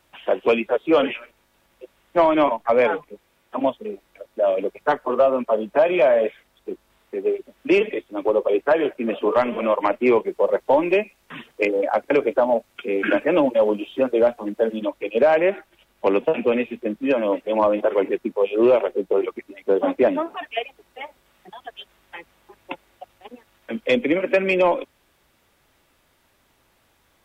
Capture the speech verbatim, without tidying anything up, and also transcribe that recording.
actualizaciones. No, no, a ver, estamos, eh, lo, lo que está acordado en paritaria es se, se debe cumplir, es un acuerdo paritario, tiene su rango normativo que corresponde. Eh, acá lo que estamos eh, planteando es una evolución de gastos en términos generales, por lo tanto, en ese sentido no podemos aventar cualquier tipo de duda respecto de lo que tiene que ver con este año. En, en primer término,